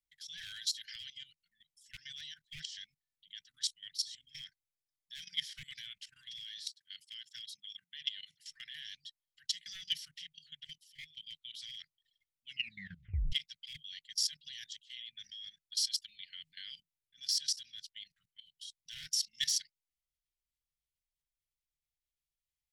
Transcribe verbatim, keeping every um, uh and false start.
be clear as to how you formulate your question to get the responses you want. Then when you throw an editorialized uh, five thousand dollars video at the front end, particularly for people who don't follow what goes on, when you educate the public, it's simply educating them on the system we have now and the system that's being proposed. That's missing.